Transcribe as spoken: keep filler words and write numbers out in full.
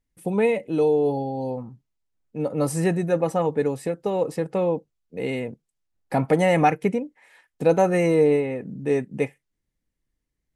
Fume lo... No, no sé si a ti te ha pasado, pero cierto, cierto eh, campaña de marketing trata de, de, de